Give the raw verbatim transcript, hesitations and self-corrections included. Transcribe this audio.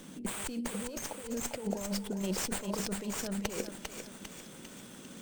se três coisas que eu gosto nesse filme que eu tô pensando que